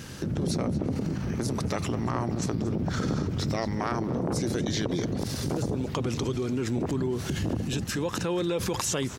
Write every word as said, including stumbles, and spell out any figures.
الدوسات لازمك تأقلم معهم وتتعامل معهم بصفة إيجابية. بالنسبة لمقابلة غدوة نجم نقولوا جد في وقتها ولا في وقت صعيب؟